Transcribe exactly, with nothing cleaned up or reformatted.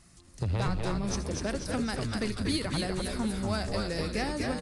بعد منشط البرد فما إقبال كبير على اللحم والغاز.